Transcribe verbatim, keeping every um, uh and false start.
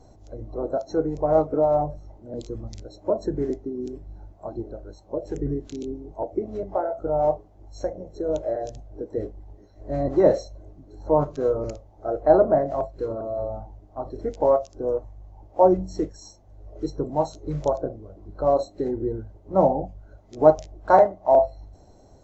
introductory paragraph, management responsibility, auditor responsibility, opinion paragraph, signature, and the date. And yes, for the uh, element of the audit report, the point six is the most important one, because they will know what kind of